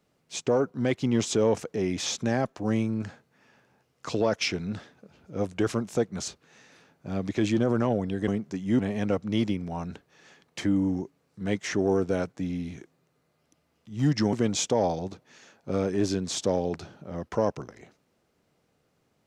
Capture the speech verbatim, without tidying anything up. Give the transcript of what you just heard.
Start making yourself a snap ring collection of different thickness, uh, because you never know when you're going that you're going to end up needing one to make sure that the U-joint installed uh, is installed uh, properly.